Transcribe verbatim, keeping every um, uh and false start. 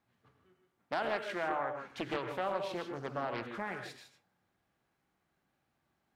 Not an extra hour to go fellowship with the body of Christ.